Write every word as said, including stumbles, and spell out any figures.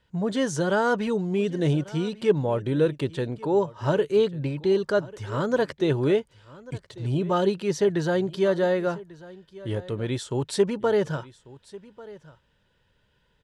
मुझे ज़रा भी उम्मीद नहीं थी कि मॉड्यूलर किचन को हर एक डिटेल का ध्यान रखते हुए इतनी बारीकी से डिज़ाइन किया जाएगा। यह तो मेरी सोच से भी परे था।